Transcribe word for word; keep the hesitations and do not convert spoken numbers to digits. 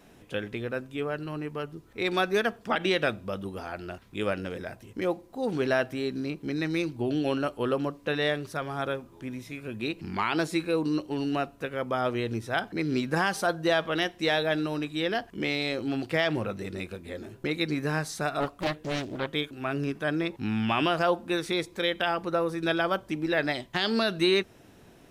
ට්‍රෙල් ටිකටත් ගෙවන්න ඕනේ බදු. ඒ මදියට පඩියටත් බදු ගන්න ගෙවන්න වෙලා තියෙනවා. මේ ඔක්කොම වෙලා තියෙන්නේ මෙන්න මේ ගොන් ඔලොමොට්ටලයන් සමහර පිරිසකගේ මානසික උන්මත්තක භාවය නිසා මේ නිදහස් අධ්‍යාපනයක් තියාගන්න ඕනේ කියලා මේ කෑමොර දෙන එක ගැන. මේකේ නිදහස් රටේ මං හිතන්නේ මම සෞඛ්‍ය ශාස්ත්‍රයට ආපු දවස් ඉඳලාවත් තිබිලා නැහැ. හැම දේ